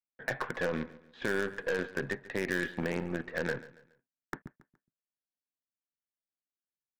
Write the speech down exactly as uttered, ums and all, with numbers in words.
Equitum served as the dictator's main lieutenant.